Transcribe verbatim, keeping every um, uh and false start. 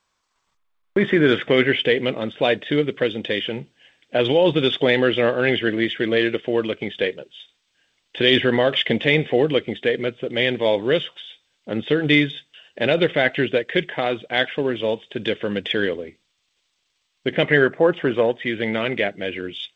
Please see the disclosure statement on slide two of the presentation, as well as the disclaimers in our earnings release related to forward-looking statements. Today's remarks contain forward-looking statements that may involve risks, uncertainties, and other factors that could cause actual results to differ materially. The company reports results using non-GAAP measures.